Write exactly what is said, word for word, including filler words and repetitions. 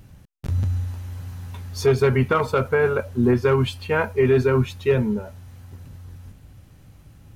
Ses habitants s'appellent les Aoustiens et les Aoustiennes.